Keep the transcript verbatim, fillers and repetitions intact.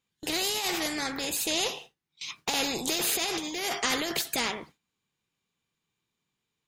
Grièvement blessée, elle décède le à l'hôpital.